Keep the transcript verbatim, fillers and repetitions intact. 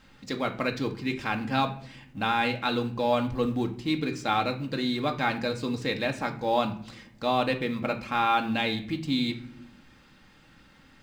จังหวัดประจวบคีรีขันธ์ครับนายอลงกรณ์พลบุตรที่ปรึกษารัฐมนตรีว่าการกระทรวงเกษตรและสหกรณ์ก็ได้เป็นประธานในพิธี